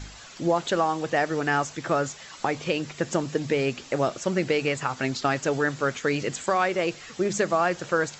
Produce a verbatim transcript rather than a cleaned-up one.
watch along with everyone else, because I think that something big, well, something big is happening tonight, so we're in for a treat. It's Friday. We've survived the first